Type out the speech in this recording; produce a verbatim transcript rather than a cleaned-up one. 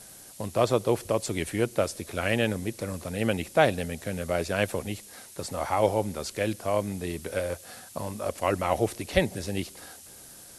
Und das hat oft dazu geführt, dass die kleinen und mittleren Unternehmen nicht teilnehmen können, weil sie einfach nicht das Know-how haben, das Geld haben die, äh, und vor allem auch oft die Kenntnisse nicht.